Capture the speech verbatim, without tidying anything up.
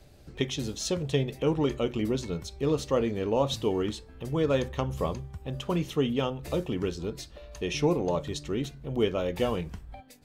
The pictures of seventeen elderly Oakleigh residents illustrating their life stories and where they have come from, and twenty-three young Oakleigh residents, their shorter life histories and where they are going.